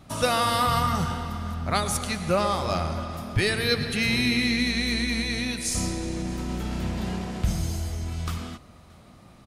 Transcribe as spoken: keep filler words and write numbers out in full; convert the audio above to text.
Раскидала перья птиц.